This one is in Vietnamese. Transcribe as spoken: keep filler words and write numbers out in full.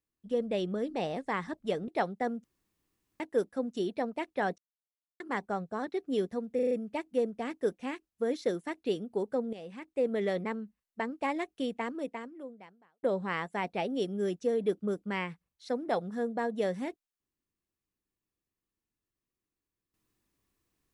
game đầy mới mẻ và hấp dẫn. Trọng tâm cá cược không chỉ trong các trò chơi mà còn có rất nhiều thông tin các game cá cược khác. Với sự phát triển của công nghệ H T M L năm, bắn cá Lucky tám mươi tám luôn đảm bảo đồ họa và trải nghiệm người chơi được mượt mà, sống động hơn bao giờ hết.